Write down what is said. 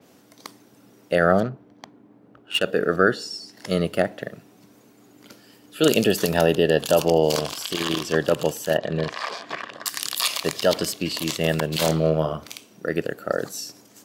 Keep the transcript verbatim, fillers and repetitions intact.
Aron, Shuppet Reverse, and a Cacturn. It's really interesting how they did a double series or double set in this, the Delta species and the normal uh, regular cards.